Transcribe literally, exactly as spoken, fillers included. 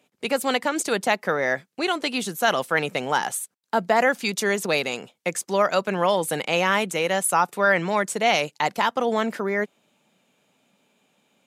Because when it comes to a tech career, we don't think you should settle for anything less. A better future is waiting. Explore open roles in A I, data, software, and more today at Capital One Career.